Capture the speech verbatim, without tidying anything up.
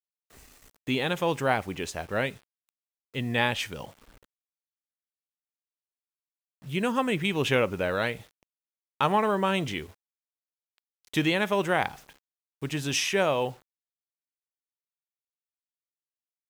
the N F L draft we just had, right? In Nashville. You know how many people showed up to that, right? I want to remind you, to the N F L draft, which is a show